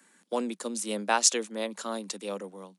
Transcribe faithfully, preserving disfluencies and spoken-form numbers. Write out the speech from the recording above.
one becomes the ambassador of mankind to the outer world.